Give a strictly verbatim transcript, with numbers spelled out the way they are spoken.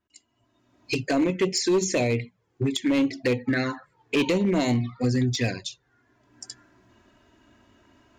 He committed suicide, which meant that now Edelman was in charge.